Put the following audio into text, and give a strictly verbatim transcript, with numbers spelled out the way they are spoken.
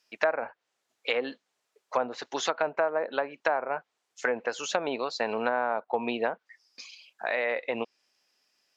guitarra. Él, cuando se puso a cantar la, la guitarra frente a sus amigos en una comida, eh, en un